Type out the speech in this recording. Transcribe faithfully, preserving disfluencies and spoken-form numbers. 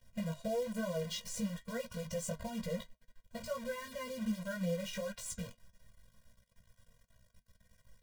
and the whole village seemed greatly disappointed until Granddaddy Beaver made a short speech.